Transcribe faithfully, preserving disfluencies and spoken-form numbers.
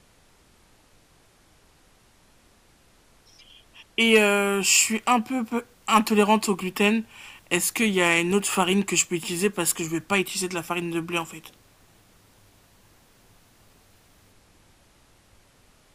Et euh, je suis un peu, peu intolérante au gluten. Est-ce qu'il y a une autre farine que je peux utiliser parce que je vais pas utiliser de la farine de blé en fait?